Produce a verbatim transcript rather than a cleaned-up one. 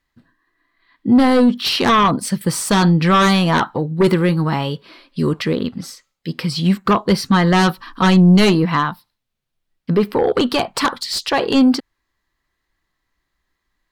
No chance of the sun drying up or withering away your dreams, because you've got this, my love. I know you have. And before we get tucked straight into